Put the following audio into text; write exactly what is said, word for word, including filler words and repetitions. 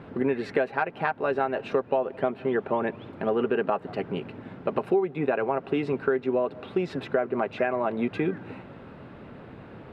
We're going to discuss how to capitalize on that short ball that comes from your opponent and a little bit about the technique. But before we do that, I want to please encourage you all to please subscribe to my channel on YouTube.